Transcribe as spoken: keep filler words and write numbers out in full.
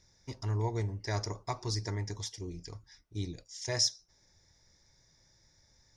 hanno luogo in un teatro appositamente costruito, il Thesp